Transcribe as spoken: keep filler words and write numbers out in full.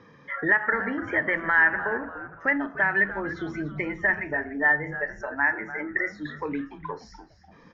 La provincia de Marlborough fue notable por sus intensas rivalidades personales entre sus políticos.